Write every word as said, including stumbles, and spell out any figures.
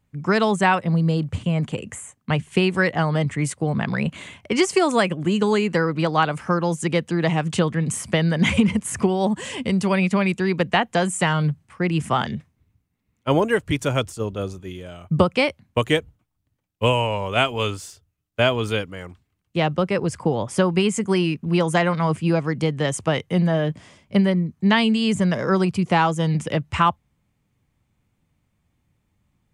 griddles out and we made pancakes. My favorite elementary school memory. It just feels like legally there would be a lot of hurdles to get through to have children spend the night at school in twenty twenty-three, but that does sound pretty fun. I wonder if Pizza Hut still does the uh, Book It. Book It. Oh, that was that was it, man. Yeah, Book It was cool. So basically, Wheels, I don't know if you ever did this, but in the in the nineties and the early two thousands, if Pop